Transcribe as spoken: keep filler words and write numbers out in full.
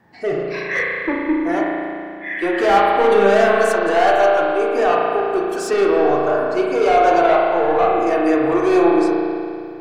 क्योंकि आपको जो है हमने समझाया था तब भी कि आपको पित्त से रोग होता है, ठीक है, याद अगर आपको होगा या मैं भूल गए होंगे सब।